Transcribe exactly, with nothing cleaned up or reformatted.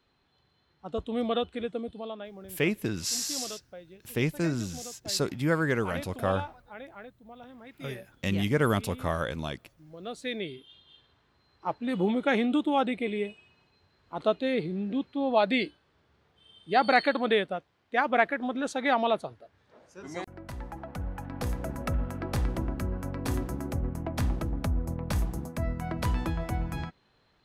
Faith is faith is so do you ever get a rental car? Oh, yeah. And yeah. you get a rental car and like आपली भूमिका हिंदुत्ववादी केली आहे. आता ते हिंदुत्ववादी या ब्रॅकेट मध्ये येतात, त्या ब्रॅकेट मधले सगळे आम्हाला चालतात.